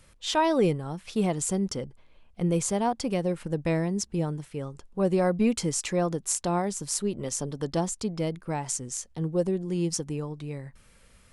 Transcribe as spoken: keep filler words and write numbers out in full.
Shyly enough, he had assented, and they set out together for the barrens beyond the field, where the arbutus trailed its stars of sweetness under the dusty dead grasses and withered leaves of the old year.